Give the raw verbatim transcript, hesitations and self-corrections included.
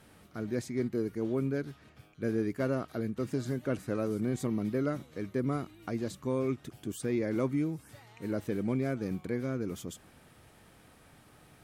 al día siguiente de que Wonder le dedicara al entonces encarcelado Nelson Mandela el tema I Just Called to Say I Love You en la ceremonia de entrega de los Oscars.